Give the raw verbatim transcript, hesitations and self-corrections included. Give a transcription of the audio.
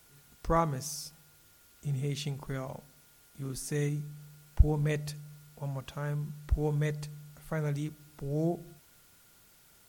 Promise in Haitian Creole. You say promet one more time, promet. Finally, pro